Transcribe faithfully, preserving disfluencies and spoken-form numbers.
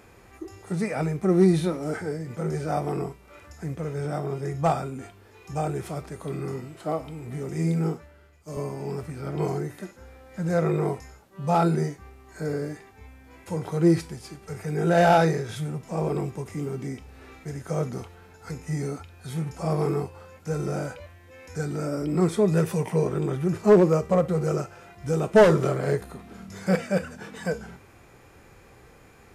così all'improvviso eh, improvvisavano, improvvisavano dei balli, balli fatti con non so, un violino o una fisarmonica, ed erano balli eh, folcloristici, perché nelle aie sviluppavano un pochino di, mi ricordo anch'io, sviluppavano del, del, non solo del folklore, ma sviluppavano da, proprio della, della polvere, ecco.